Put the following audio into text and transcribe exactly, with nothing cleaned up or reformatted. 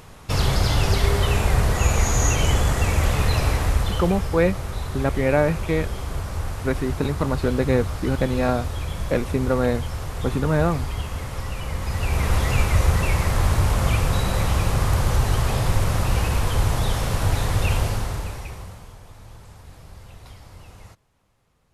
¿Cómo fue la primera vez que recibiste la información de que tu hijo tenía el síndrome, el síndrome de Down?